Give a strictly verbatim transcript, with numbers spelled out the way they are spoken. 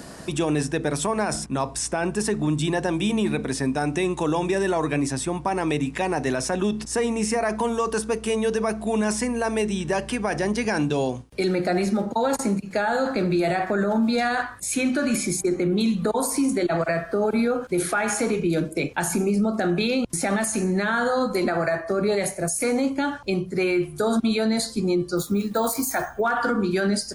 millones de personas. No obstante, según Gina Tambini, representante en Colombia de la Organización Panamericana de la Salud, se iniciará con lotes pequeños de vacunas en la medida que vayan llegando. El mecanismo COVAX ha indicado que enviará a Colombia ciento diecisiete mil dosis de laboratorio de Pfizer y BioNTech. Asimismo, también se han asignado del laboratorio de AstraZeneca entre dos millones quinientos mil dosis a cuatro millones